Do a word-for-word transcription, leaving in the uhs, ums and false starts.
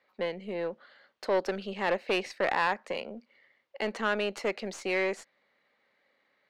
who told him he had a face for acting, and Tommy took him seriously.